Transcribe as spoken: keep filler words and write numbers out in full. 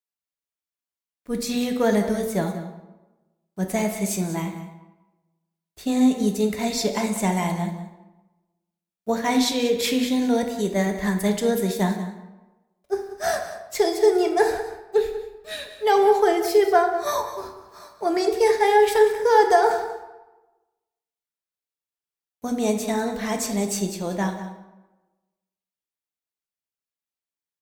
不知过了多久，我再次醒来，天已经开始暗下来了。我还是赤身裸体地躺在桌子上，求求你们，让我回去吧，我明天还要上课的。我勉强爬起来祈求道。